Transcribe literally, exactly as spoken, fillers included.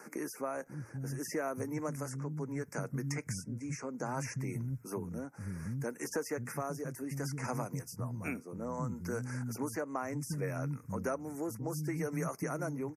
ist, weil es ist ja, wenn jemand was komponiert hat mit Texten, die schon dastehen, so, ne, dann ist das ja quasi, als würde ich das covern jetzt nochmal, so, ne, und es äh, muss ja meins werden. Und da muss, musste ich irgendwie auch die anderen Jungs